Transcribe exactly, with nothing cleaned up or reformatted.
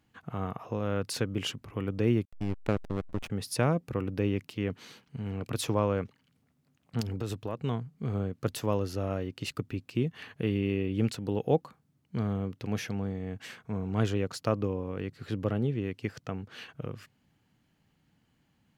Але це більше про людей, які втратили робочі місця, про людей, які працювали безоплатно, працювали за якісь копійки, і їм це було ок. Тому що ми майже як стадо якихось баранів, яких там